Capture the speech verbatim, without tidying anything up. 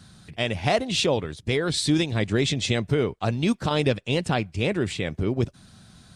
And Head and Shoulders Bare Soothing Hydration Shampoo, a new kind of anti-dandruff shampoo with